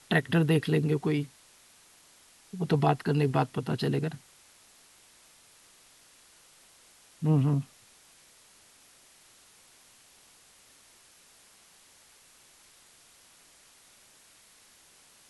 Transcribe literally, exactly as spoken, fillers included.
Tractor देख लेंगे कोई, वो तो बात करने के बाद पता चलेगा ना। हम्म हम्म।